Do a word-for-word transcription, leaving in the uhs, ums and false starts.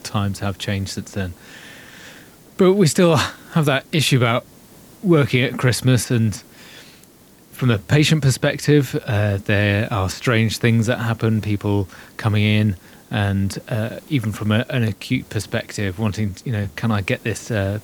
times have changed since then. But we still have that issue about working at Christmas, and from a patient perspective, uh, there are strange things that happen, people coming in, and uh, even from a, an acute perspective, wanting, you know, can I get this uh,